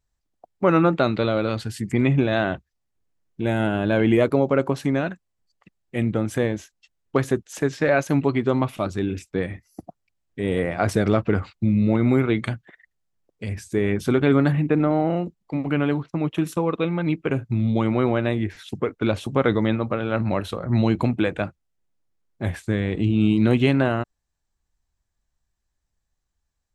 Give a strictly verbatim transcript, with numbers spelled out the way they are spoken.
Bueno, no tanto, la verdad. O sea, si tienes la, la, la habilidad como para cocinar, entonces, pues se, se, se hace un poquito más fácil este, eh, hacerla, pero es muy, muy rica. Este, solo que a alguna gente no, como que no le gusta mucho el sabor del maní, pero es muy, muy buena y es súper, te la súper recomiendo para el almuerzo. Es muy completa. Este, y no llena.